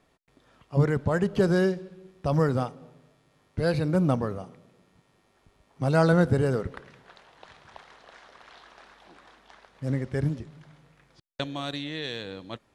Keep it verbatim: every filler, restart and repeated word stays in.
അവർ പഠിத்தது தமிழ் தான், பேஷண்ட்டும் தமிழ் தான், மலையாளமே தெரியாது அவருக்கு, எனக்கு தெரிஞ்சு. மாதிரியே